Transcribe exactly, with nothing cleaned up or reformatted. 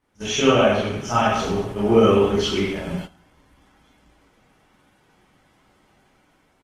the show ends with the title, The World This Weekend.